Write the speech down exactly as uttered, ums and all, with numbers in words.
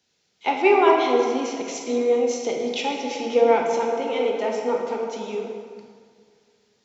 Everyone has this experience that you try to figure out something and it does not come to you.